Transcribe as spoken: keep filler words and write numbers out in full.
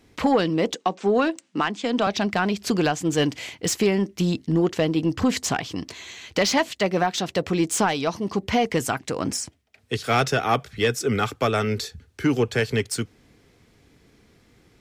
Polen mit, obwohl manche in Deutschland gar nicht zugelassen sind. Es fehlen die notwendigen Prüfzeichen. Der Chef der Gewerkschaft der Polizei, Jochen Kopelke, sagte uns: Ich rate ab, jetzt im Nachbarland Pyrotechnik zu